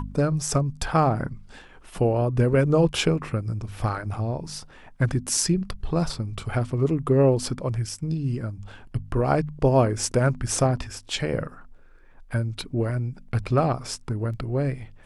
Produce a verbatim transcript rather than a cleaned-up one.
them some time, for there were no children in the fine house, and it seemed pleasant to have a little girl sit on his knee and a bright boy stand beside his chair. And when at last they went away,